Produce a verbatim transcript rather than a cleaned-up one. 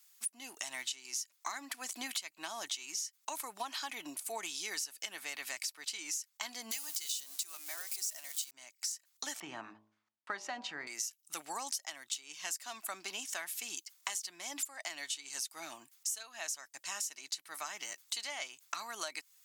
New energies, armed with new technologies, over one hundred forty years of innovative expertise, and a new addition to America's energy mix, lithium. For centuries, the world's energy has come from beneath our feet. As demand for energy has grown, so has our capacity to provide it. Today, our legacy